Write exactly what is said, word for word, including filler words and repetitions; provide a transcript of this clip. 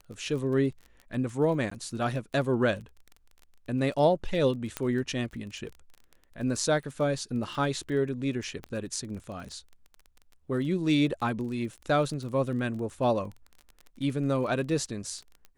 of chivalry, and of romance that I have ever read, and they all paled before your championship, and the sacrifice and the high-spirited leadership that it signifies. Where you lead, I believe, thousands of other men will follow, even though at a distance,